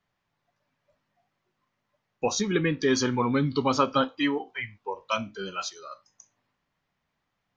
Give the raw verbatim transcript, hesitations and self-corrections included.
Posiblemente es el monumento más atractivo e importante de la ciudad.